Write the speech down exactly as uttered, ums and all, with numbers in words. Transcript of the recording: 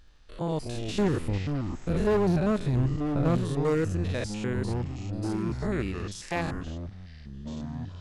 all cheerful, but there was nothing of words and gestures. Hurry, scatter.